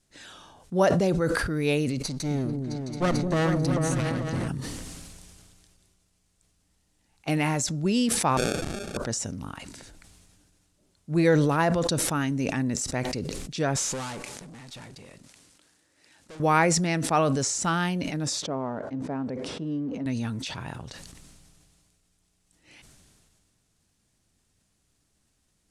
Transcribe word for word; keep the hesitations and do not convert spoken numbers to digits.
what they were created to do, what burned inside of them. And as we follow purpose in life, we are liable to find the unexpected, just like the Magi did. The wise man followed the sign in a star and found a king in a young child.